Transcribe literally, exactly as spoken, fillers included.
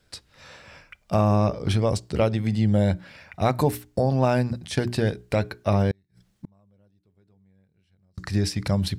a že vás radi vidíme ako v online čete, tak aj máme radi to vedomie, že nás kde si, kam si